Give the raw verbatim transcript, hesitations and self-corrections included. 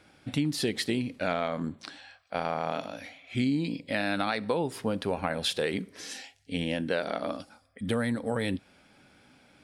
nineteen sixty, um, uh, he and I both went to Ohio State, and uh, during orientation,